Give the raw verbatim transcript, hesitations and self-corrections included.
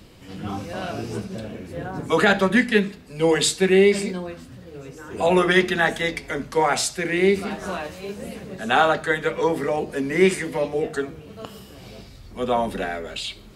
Maar je hebt dat ook in het Nooistregen. Alle weken heb ik een koastregen. En eigenlijk kun je er overal een negen van maken. Wat dan een vrouw was.